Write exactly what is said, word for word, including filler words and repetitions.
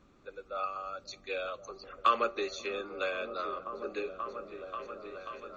真的这个阿玛德钱来那，真的阿玛德阿玛德阿玛德。